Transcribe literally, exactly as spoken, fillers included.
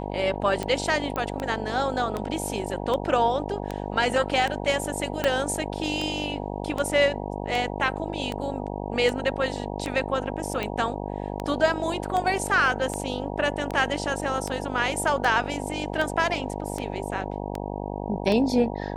É, pode deixar, a gente pode combinar. Não, não, não precisa. Tô pronto, mas eu quero ter essa segurança que, que você é, tá comigo, mesmo depois de te ver com outra pessoa. Então, tudo é muito conversado, assim, pra tentar deixar as relações o mais saudáveis e transparentes possíveis, sabe? Entendi.